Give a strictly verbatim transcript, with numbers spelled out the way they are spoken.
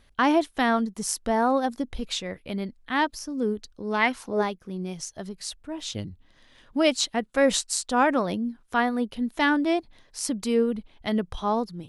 I had found the spell of the picture in an absolute lifelikeliness of expression, which, at first startling, finally confounded, subdued, and appalled me.